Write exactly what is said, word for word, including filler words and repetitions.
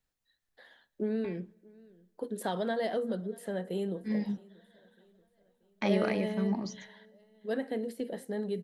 امم كنت صعبان عليا قوي مجهود سنتين وبتاع. امم. ايوه ايوه، آه فاهمه قصدك. وانا كان نفسي في اسنان